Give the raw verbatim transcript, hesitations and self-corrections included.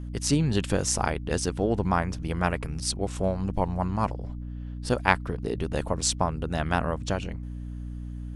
It seems at first sight as if all the minds of the Americans were formed upon one model, so accurately do they correspond in their manner of judging.